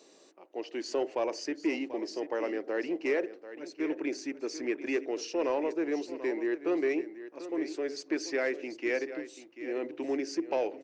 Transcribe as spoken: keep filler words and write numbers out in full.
A Constituição fala C P I, Comissão Parlamentar de Inquérito, mas pelo princípio da simetria constitucional nós devemos entender também as comissões especiais de inquéritos em âmbito municipal.